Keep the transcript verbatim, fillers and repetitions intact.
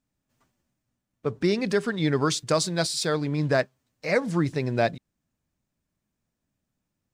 But being a different universe doesn't necessarily mean that everything in that